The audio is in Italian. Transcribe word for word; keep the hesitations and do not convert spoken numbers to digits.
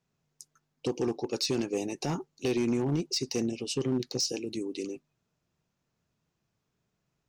Dopo l'occupazione veneta, le riunioni si tennero solo nel castello di Udine.